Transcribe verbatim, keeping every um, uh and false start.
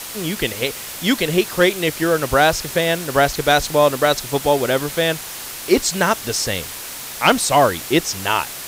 You can hate you can hate Creighton if you're a Nebraska fan, Nebraska basketball, Nebraska football, whatever fan. It's not the same. I'm sorry, it's not.